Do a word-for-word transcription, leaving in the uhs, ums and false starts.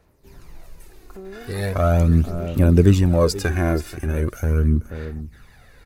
Yeah. Um, you know, the vision was to have, you know, um,